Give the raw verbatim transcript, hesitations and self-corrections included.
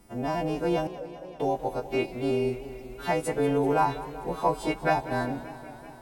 หน้านี้ก็ยังตัวปกติดีใครจะไปรู้ล่ะว่าเขาคิดแบบนั้น